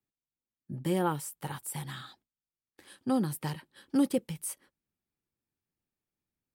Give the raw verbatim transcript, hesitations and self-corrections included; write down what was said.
Byla ztracená. No nazdar, no těpic.